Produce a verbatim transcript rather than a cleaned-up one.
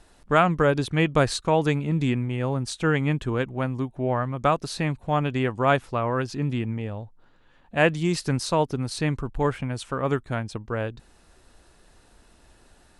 Brown bread is made by scalding Indian meal and stirring into it, when lukewarm, about the same quantity of rye flour as Indian meal. Add yeast and salt in the same proportion as for other kinds of bread.